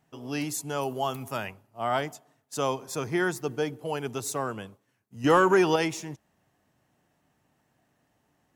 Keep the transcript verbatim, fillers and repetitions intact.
at least know one thing, all right? So, so here's the big point of the sermon. Your relationship